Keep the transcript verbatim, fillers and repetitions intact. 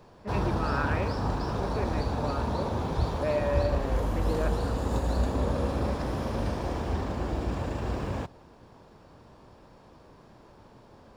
di mare, questo è nel quadro, eh, quindi la...